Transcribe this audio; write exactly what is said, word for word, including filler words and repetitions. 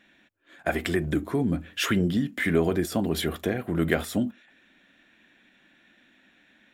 Avec l'aide de Côme, Schwingy put le redescendre sur terre où le garçon